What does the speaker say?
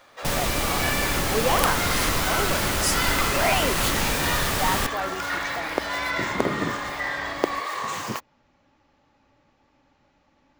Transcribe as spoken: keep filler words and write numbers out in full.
Well, yeah, always. Great. That's why we teach them.